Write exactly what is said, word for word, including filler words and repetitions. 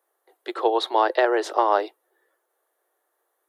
because my heir is I.